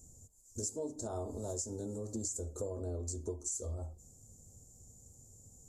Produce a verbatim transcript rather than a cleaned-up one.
The small town lies in the northeastern corner of the Buchsbache.